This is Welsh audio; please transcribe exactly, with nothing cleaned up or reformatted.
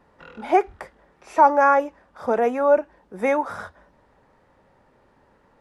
Mhic, llongau, chwaraewr, fuwch,